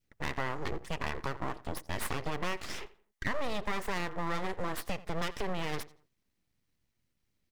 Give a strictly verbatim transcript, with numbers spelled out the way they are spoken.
kívántak hordozta a szegébe, ami igazából most itt nekem ilyen